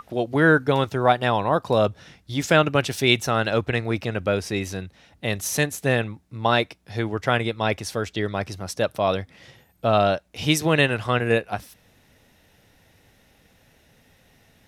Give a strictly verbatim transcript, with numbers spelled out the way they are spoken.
what we're going through right now in our club, you found a bunch of feeds on opening weekend of bow season, and since then, Mike, who we're trying to get Mike his first deer, Mike is my stepfather, uh, he's went in and hunted it. I th-